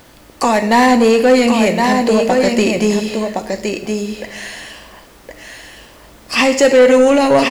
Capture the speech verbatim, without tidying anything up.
ก่อนหน้านี้ก็ยังเห็นทำตัวปกติดีตัวปกติดีใครจะไปรู้แล้วว่า